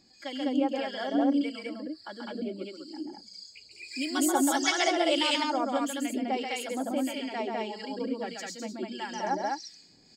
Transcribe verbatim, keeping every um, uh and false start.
ಕಲಿಯೋಕೆ ಲರ್ನಿಂಗ್ ಇದೆ ನೋಡ್ರಿ, ಅದು ನಿಮಗೆ ಗೊತ್ತಿಲ್ಲ. ನಿಮ್ಮ ಸಂಬಂಧಗಳಲ್ಲಿ ಏನಾದರೂ ಪ್ರಾಬ್ಲಮ್ಸ್ ನಡೀತಾ ಇದೆ, ಸಮಸ್ಯೆ ನಡೀತಾ ಇದೆ, ಒಬ್ಬರಿಗೆ ಜಡ್ಜ್ಮೆಂಟ್ ಇಲ್ಲ ಅಂದ್ರೆ